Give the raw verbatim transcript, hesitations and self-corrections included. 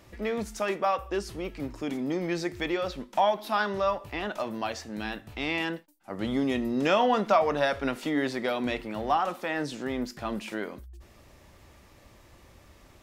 News to tell you about this week, including new music videos from All Time Low and Of Mice and Men, and a reunion no one thought would happen a few years ago, making a lot of fans' dreams come true.